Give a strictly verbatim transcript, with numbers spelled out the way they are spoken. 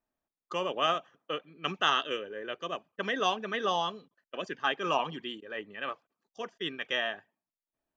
ก็แบบว่า เอ่อ น้ำตาเอ่อเลย แล้วก็แบบจะไม่ร้อง ๆ แต่ว่าสุดท้ายก็ร้องอยู่ดี อะไรอย่างเงี้ย แบบโคตรฟินอะแก